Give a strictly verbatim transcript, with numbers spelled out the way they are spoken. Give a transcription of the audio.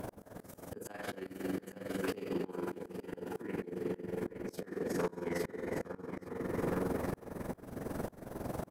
it's actually capable of creating a service on the